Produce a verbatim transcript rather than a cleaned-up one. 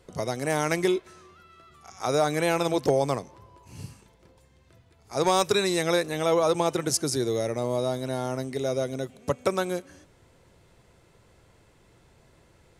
അപ്പം അതങ്ങനെയാണെങ്കിൽ അത് അങ്ങനെയാണ് നമുക്ക് തോന്നണം. അത് മാത്രമേ ഞങ്ങൾ ഞങ്ങൾ അത് മാത്രം ഡിസ്കസ് ചെയ്തു. കാരണം അതങ്ങനെ ആണെങ്കിൽ അതങ്ങനെ പെട്ടെന്ന് അങ്ങ്